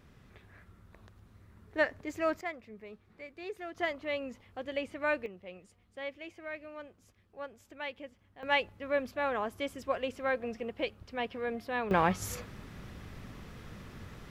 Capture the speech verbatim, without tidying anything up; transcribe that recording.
Look, this little tantrum thing. Th these little tantrums are the Lisa Rogan things. So if Lisa Rogan wants wants to make it uh, make the room smell nice, this is what Lisa Rogan's going to pick to make a room smell nice.